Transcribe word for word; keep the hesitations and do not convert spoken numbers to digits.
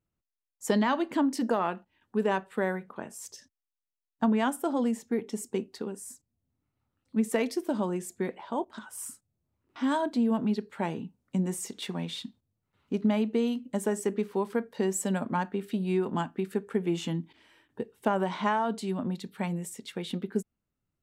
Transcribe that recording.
So now we come to God with our prayer request, and we ask the Holy Spirit to speak to us. We say to the Holy Spirit, help us. How do you want me to pray in this situation? It may be, as I said before, for a person, or it might be for you, it might be for provision. But Father, how do you want me to pray in this situation? Because